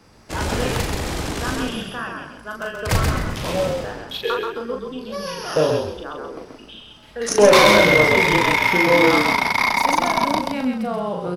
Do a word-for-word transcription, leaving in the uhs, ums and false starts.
Absolutnie nie działo. Z ładunkiem to